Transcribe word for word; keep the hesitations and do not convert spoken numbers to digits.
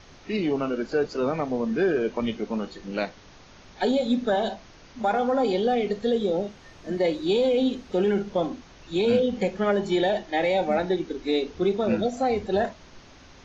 D union ரிசர்ச்ல தான் நம்ம வந்து பண்ணிட்டு இருக்கோம்னு வச்சுக்கோங்களேன். ஐயா, இப்ப பரவலா எல்லா இடத்துலயும் இந்த ஏஐ தொழில்நுட்பம், ஏஐ டெக்னாலஜியில நிறைய வளர்ந்துகிட்டு இருக்கு. குறிப்பா விவசாயத்துல